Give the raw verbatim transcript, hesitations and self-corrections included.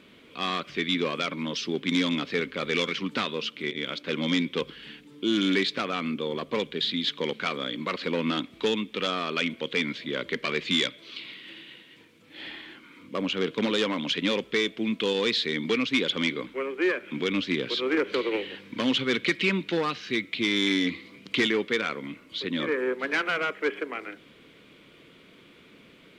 ha accedido a darnos su opinión acerca de los resultados que hasta el momento le está dando la prótesis colocada en Barcelona contra la impotencia que padecía. Vamos a ver, ¿cómo le llamamos? Señor P S. Buenos días, amigo. Buenos días. Buenos días. Buenos días, señor Domínguez. Vamos a ver, ¿qué tiempo hace que, que le operaron, señor? Pues mire, mañana hará tres semanas.